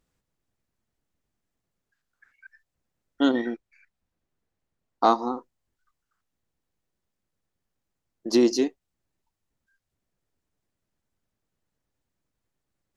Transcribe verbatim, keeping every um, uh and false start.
हम्म हम्म, हाँ हाँ। जी जी।